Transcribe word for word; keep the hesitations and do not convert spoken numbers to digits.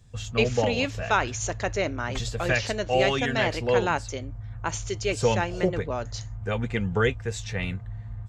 ei phrif faes academaidd oedd llenyddiaeth America Latin a astudiaethau menywod. That we can break this chain